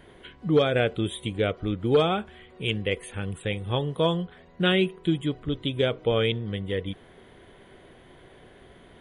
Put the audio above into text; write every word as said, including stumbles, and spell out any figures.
dua ratus tiga puluh dua, indeks Hang Seng Hong Kong naik tujuh puluh tiga poin menjadi